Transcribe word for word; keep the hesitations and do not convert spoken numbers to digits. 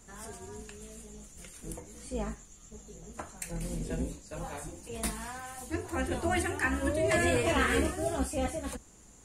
Gì à? Thôi cho tôi chẳng cần nữa chứ gì. Cứ nào xe sẽ là